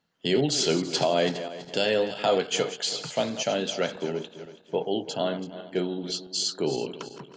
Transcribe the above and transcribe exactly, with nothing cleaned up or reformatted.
He also tied Dale Hawerchuk's franchise record for all-time goals scored.